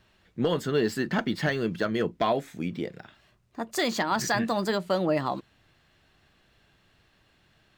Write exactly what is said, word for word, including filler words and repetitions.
某种程度也是他比蔡英文比较没有包袱一点啦。他正想要煽动这个氛围，好吗？